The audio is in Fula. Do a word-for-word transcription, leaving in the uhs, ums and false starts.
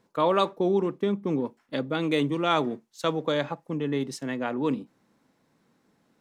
Kaolack ko wuro tengtungo e bange njulaagu sabu ko e hakkunde leydi Sénégal woni